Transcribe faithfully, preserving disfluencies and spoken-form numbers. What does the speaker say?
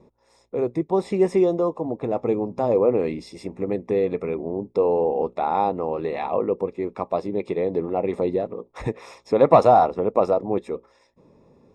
Pero tipo sigue siguiendo como que la pregunta de, bueno, y si simplemente le pregunto o tan o le hablo porque capaz si me quiere vender una rifa y ya no. Suele pasar, suele pasar mucho.